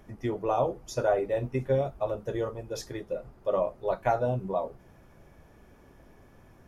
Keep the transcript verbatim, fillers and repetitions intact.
L'additiu blau serà idèntica a l'anteriorment descrita, però lacada en blau.